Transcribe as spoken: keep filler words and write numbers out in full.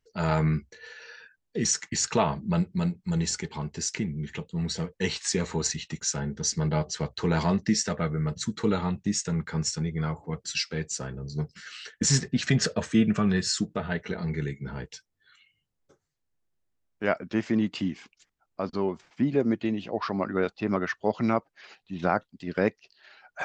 ähm, ist, ist klar, man, man, man ist gebranntes Kind. Ich glaube, man muss auch echt sehr vorsichtig sein, dass man da zwar tolerant ist, aber wenn man zu tolerant ist, dann kann es dann irgendwie auch zu spät sein. Also es ist, ich finde es auf jeden Fall eine super heikle Angelegenheit. Ja, definitiv. Also viele, mit denen ich auch schon mal über das Thema gesprochen habe, die sagten direkt,